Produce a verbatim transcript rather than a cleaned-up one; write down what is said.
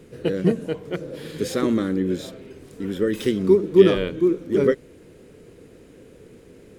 Yeah. The sound man, he was he was very keen. Good, good, yeah. good. Yeah.